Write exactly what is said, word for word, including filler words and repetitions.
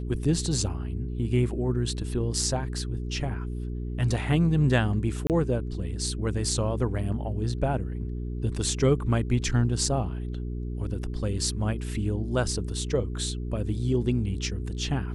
With this design, he gave orders to fill sacks with chaff and to hang them down before that place where they saw the ram always battering, that the stroke might be turned aside, or that the place might feel less of the strokes by the yielding nature of the chaff.